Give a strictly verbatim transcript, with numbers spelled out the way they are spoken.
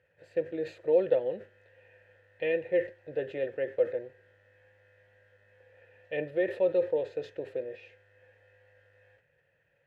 simply scroll down and hit the jailbreak button and wait for the process to finish.